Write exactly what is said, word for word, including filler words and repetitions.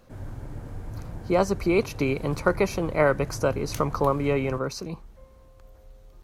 He has a P H D in Turkish and Arabic Studies from Columbia University.